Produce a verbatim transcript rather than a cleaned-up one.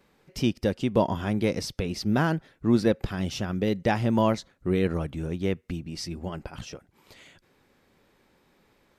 تیک تاکی با آهنگ اسپیس من روز پنجشنبه ده مارس روی رادیوی بی بی سی وان پخش شد.